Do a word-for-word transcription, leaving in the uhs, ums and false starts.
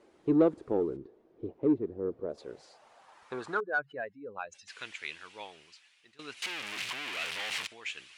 He loved Poland. He hated her oppressors. There was no doubt he idealized his country and her wrongs, until the thing grew out of all proportion.